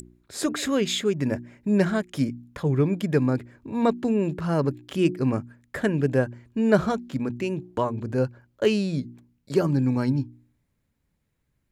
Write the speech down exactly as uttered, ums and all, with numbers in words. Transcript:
ꯁꯨꯛꯁꯣꯏ-ꯁꯣꯏꯗꯅ ꯅꯍꯥꯛꯀꯤ ꯊꯧꯔꯝꯒꯤꯗꯃꯛ ꯃꯄꯨꯡ ꯐꯥꯕ ꯀꯦꯛ ꯑꯃ ꯈꯟꯕꯗ ꯅꯍꯥꯛꯀꯤ ꯃꯇꯦꯡ ꯄꯥꯡꯕꯗ ꯑꯩ ꯌꯥꯝꯅ ꯅꯨꯡꯉꯥꯏꯅꯤ꯫